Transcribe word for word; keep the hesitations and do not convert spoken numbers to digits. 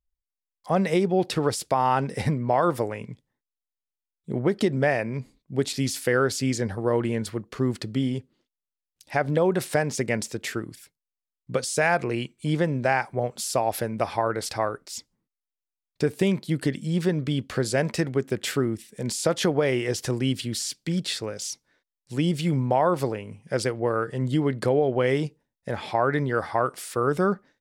unable to respond and marveling. Wicked men, which these Pharisees and Herodians would prove to be, have no defense against the truth. But sadly, even that won't soften the hardest hearts. To think you could even be presented with the truth in such a way as to leave you speechless, leave you marveling, as it were, and you would go away and harden your heart further